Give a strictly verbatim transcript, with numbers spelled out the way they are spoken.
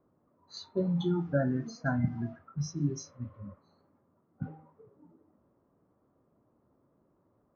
Spin Joe Bellitt signed with Chrysalis Records.